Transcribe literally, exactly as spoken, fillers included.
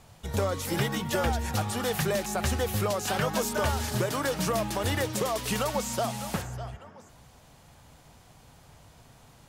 Touch, feeling the judge. I to the flex, I to the floss, I no go stop. But do the drop, money they talk, you know what's up.